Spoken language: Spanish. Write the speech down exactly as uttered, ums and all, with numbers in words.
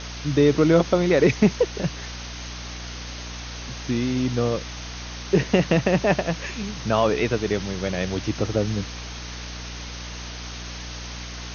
de problemas familiares. Sí, no. No, esa sería muy buena, es muy chistosa también.